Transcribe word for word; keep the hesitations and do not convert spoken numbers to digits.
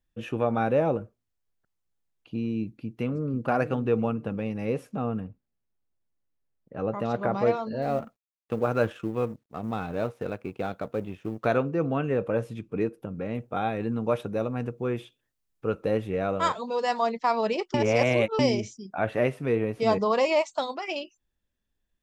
de chuva amarela, que, que tem um cara que é um demônio também, né? Esse não, né? Ela Qual tem uma chuva capa. amarela? Não. Ela tem um guarda-chuva amarelo, sei lá o que, que é uma capa de chuva. O cara é um demônio, ele aparece de preto também, pá. Ele não gosta dela, mas depois protege ela. Ah, o meu demônio favorito E é ser é, tudo e- esse. acho, é esse mesmo, é esse E eu mesmo. adorei esse também.